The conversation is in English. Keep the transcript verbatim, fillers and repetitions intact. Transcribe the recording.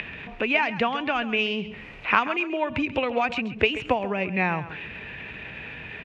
But yeah, it dawned on me, how many more people are watching baseball right now?